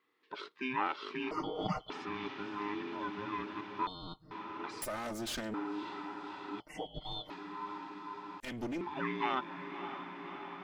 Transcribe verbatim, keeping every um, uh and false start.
הסעה זה שהם הם בונים